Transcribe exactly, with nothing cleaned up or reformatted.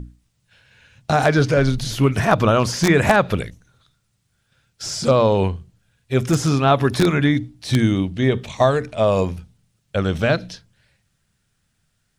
I just, I just wouldn't happen. I don't see it happening. So if this is an opportunity to be a part of an event